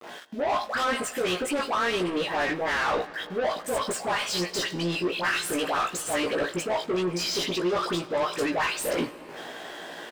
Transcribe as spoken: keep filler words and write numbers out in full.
What kinds of things, because you're finding me home now, what sorts of questions should we be asking about sustainability? What things should we be looking for to invest in?